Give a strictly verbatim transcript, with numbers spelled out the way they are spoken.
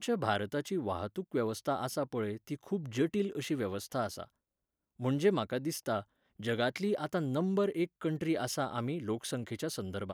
आजच्या भारताची वाहतूक वेवस्था आसा पळय ती खूब जटील अशी वेवस्था आसा. म्हणजे म्हाका दिसता, जगांतली आतां नंबर एक कंट्री आसा आमी लोकसंख्येच्या संदर्भांत.